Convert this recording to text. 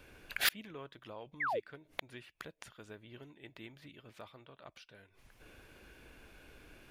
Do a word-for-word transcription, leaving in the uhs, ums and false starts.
Viele Leute glauben, sie könnten sich Plätze reservieren, indem sie ihre Sachen dort abstellen.